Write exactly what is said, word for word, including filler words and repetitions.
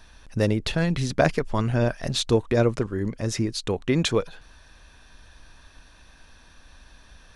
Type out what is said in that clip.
and then he turned his back upon her and stalked out of the room as he had stalked into it.